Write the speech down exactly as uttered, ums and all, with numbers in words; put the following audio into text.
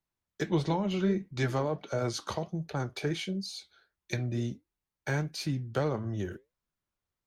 It was largely developed as cotton plantations in the antebellum years.